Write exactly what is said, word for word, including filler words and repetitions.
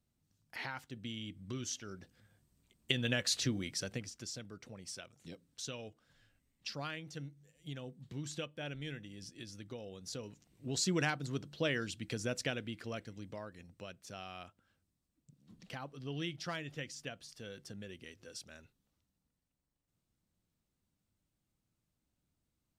have to be boosted in the next two weeks. I think it's December twenty-seventh. Yep. So trying to, you know, boost up that immunity is, is the goal. And so we'll see what happens with the players because that's got to be collectively bargained. But uh, the league trying to take steps to to mitigate this, man.